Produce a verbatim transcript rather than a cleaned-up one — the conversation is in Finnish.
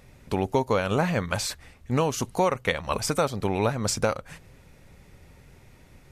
tullut koko ajan lähemmäs, noussut korkeammalle. Se taas on tullut lähemmäs sitä